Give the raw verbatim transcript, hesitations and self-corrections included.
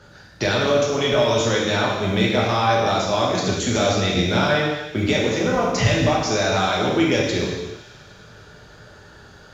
Down about twenty dollars right now. We make a high last August of two thousand eighty-nine. We get within about ten bucks of that high. What do we get to?